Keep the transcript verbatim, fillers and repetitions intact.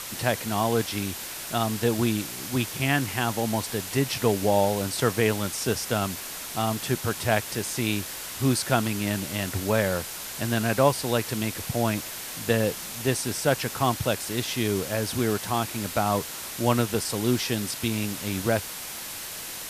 technology um, that we we can have almost a digital wall and surveillance system um, to protect, to see who's coming in and where. And then I'd also like to make a point that this is such a complex issue, as we were talking about one of the solutions being a ref